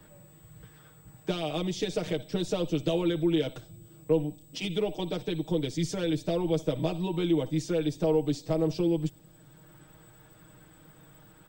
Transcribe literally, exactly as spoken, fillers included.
და ამის შესახებ ჩვენ საელჩოს დავალებული აქვს რომ ჭიდრო კონტაქტები გქონდეს ისრაელის მთავრობასთან და მადლობელი ვართ ისრაელის მთავრობის თანამშრომლობის